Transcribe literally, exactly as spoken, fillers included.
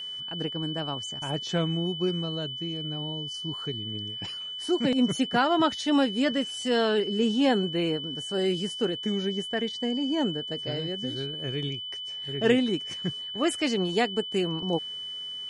адрэкамендаваўся. А чаму вы, маладыя, наогул слухалі мяне? Слухай, ім цікава, магчыма, ведаць легенды сваёй гісторыі. Ты ўжо гістарычная легенда такая, ведаеш? Рэлікт. Рэлікт. Вось скажы мне, як бы ты мог